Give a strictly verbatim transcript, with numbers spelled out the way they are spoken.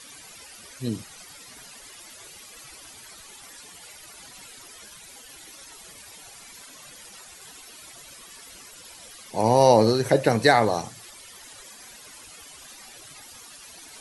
嗯。哦，还涨价了。